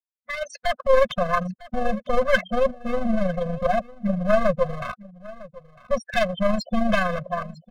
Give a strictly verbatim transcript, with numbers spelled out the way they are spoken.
As for poor Tom, who looked overhead through moving deaf and well of it, his creditors came down upon him.